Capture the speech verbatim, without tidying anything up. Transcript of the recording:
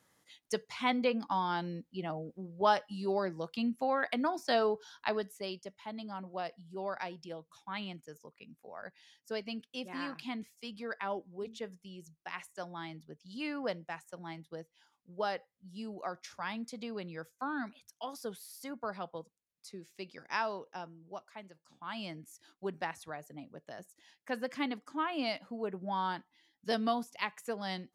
depending on, you know, what you're looking for. And also I would say depending on what your ideal client is looking for. So I think if yeah. you can figure out which of these best aligns with you and best aligns with what you are trying to do in your firm, it's also super helpful to figure out um, what kinds of clients would best resonate with this. Because the kind of client who would want the most excellent